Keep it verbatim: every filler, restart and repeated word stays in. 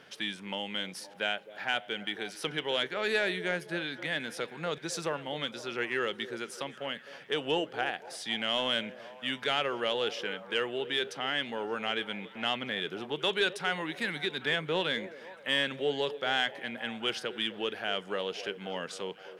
These moments that happen because some people are like, oh yeah, you guys did it again. It's like, well, no, this is our moment, this is our era, because at some point it will pass, you know, and you gotta relish it. There will be a time where we're not even nominated. There's, there'll be a time where we can't even get in the damn building, and we'll look back and, and wish that we would have relished it more. So